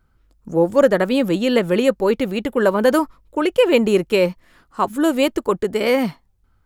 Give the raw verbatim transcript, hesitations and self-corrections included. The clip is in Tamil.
ஒவ்வொரு தடவையும் வெயில்ல வெளிய போயிட்டு வீட்டுக்குள்ள வந்ததும் குளிக்க வேண்டியிருக்கே, அவ்ளோ வேர்த்து கொட்டுதே.